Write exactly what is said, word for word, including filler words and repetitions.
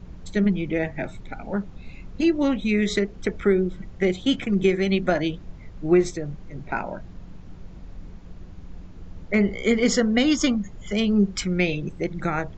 and you don't have power, he will use it to prove that he can give anybody wisdom and power. And it is an amazing thing to me that God